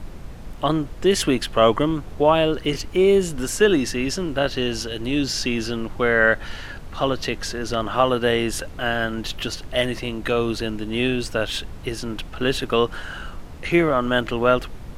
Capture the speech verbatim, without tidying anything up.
On this week's programme, while it is the silly season, that is a news season where politics is on holidays and just anything goes in the news that isn't political, here on Mental Wealth